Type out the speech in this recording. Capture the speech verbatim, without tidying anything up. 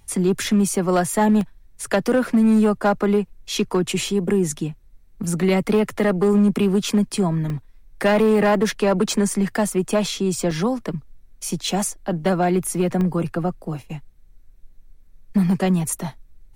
слипшимися волосами, с которых на нее капали щекочущие брызги. Взгляд ректора был непривычно темным. Карие радужки, обычно слегка светящиеся желтым, сейчас отдавали цветом горького кофе. «Ну, наконец-то!